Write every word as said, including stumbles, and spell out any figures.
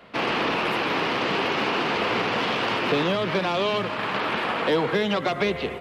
Señor senador Eugenio Capeche.